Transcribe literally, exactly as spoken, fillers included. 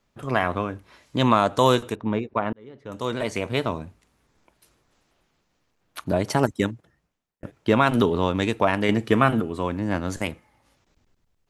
thuốc lào thôi. Nhưng mà tôi cái mấy cái quán đấy ở trường tôi lại dẹp hết rồi. Đấy chắc là kiếm kiếm ăn đủ rồi, mấy cái quán đấy nó kiếm ăn đủ rồi nên là nó dẹp.